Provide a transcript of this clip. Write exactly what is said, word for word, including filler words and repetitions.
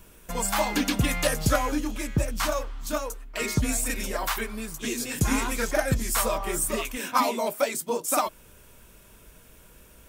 Do you get that joke? Do you get that joke? Joke. H B City off in this bitch. These niggas gotta be sucking dick. All on Facebook talk.